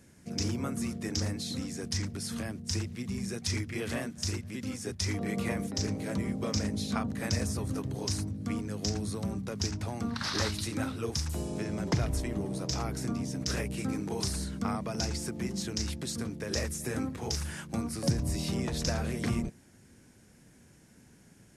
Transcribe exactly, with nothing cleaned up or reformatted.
Niemand sieht den Mensch, dieser Typ ist fremd. Seht wie dieser Typ hier rennt, seht wie dieser Typ hier kämpft. Bin kein Übermensch, hab kein S auf der Brust. Wie eine Rose unter Beton, leucht sie nach Luft. Will mein Platz wie Rosa Parks in diesem dreckigen Bus. Aber leichte Bitch und ich bestimmt der Letzte im Puff. Und so sitz ich hier, starre jeden